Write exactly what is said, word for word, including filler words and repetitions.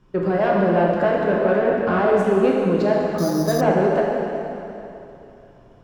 निर्भया बलात्कार प्रकरण आयज लेगीत म्हज्यात खंत जागयता.